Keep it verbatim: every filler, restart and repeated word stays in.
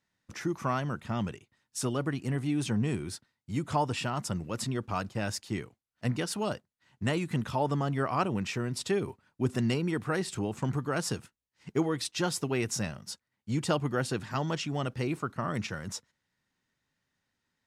True crime or comedy, celebrity interviews or news, you call the shots on what's in your podcast queue. And guess what? Now you can call them on your auto insurance too, with the Name Your Price tool from Progressive. It works just the way it sounds. You tell Progressive how much you want to pay for car insurance,